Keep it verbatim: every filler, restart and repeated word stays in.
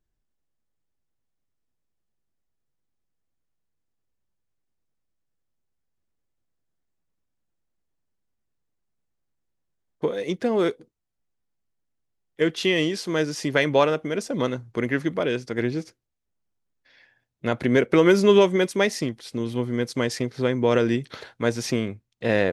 Pô, então, eu, eu tinha isso, mas assim, vai embora na primeira semana, por incrível que pareça, tu acredita? Na primeira, pelo menos nos movimentos mais simples. Nos movimentos mais simples vai embora ali, mas assim.